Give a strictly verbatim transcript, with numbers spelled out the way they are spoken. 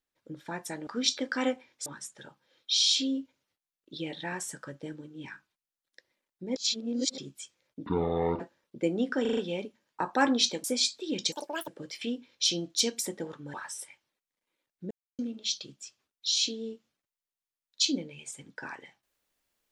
în fața unui câște care noastră și era să cădem în ea. Mergi nu știți, dar de nicăieri apar niște, se știe ce pot fi și încep să te urmăroase. Mergi liniștiți și cine ne iese în cale?